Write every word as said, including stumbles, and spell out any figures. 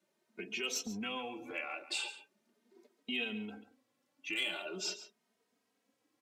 But just know that in jazz,